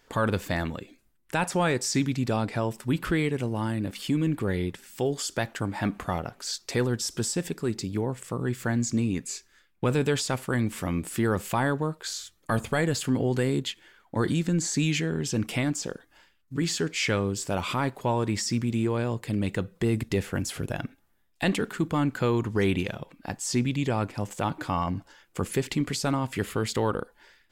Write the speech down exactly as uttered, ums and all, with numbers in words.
part of the family. That's why at C B D Dog Health, we created a line of human-grade, full-spectrum hemp products tailored specifically to your furry friend's needs. Whether they're suffering from fear of fireworks, arthritis from old age, or even seizures and cancer, research shows that a high-quality C B D oil can make a big difference for them. Enter coupon code RADIO at c b d dog health dot com for fifteen percent off your first order.